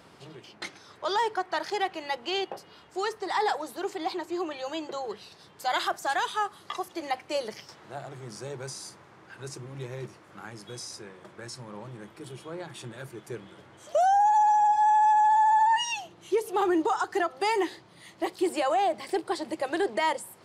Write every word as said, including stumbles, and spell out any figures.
والله كتر خيرك انك جيت في وسط القلق والظروف اللي احنا فيهم اليومين دول. بصراحه بصراحه خفت انك تلغي. لا الغي ازاي بس؟ احنا لسه بنقول يا هادي. انا عايز بس باسم وروان يركزوا شويه عشان نقفل الترم ده. يسمع من بقك ربنا. ركز يا واد، هسيبكوا عشان تكملوا الدرس.